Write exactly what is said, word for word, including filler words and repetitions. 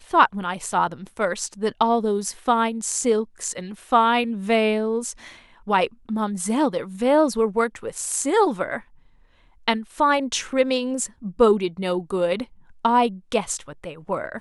thought when I saw them first that all those fine silks and fine veils, why, Ma'amselle, their veils were worked with silver, and fine trimmings boded no good. I guessed what they were.